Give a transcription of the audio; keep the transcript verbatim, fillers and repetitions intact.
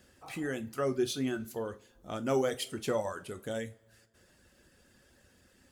here and throw this in for uh, no extra charge, okay?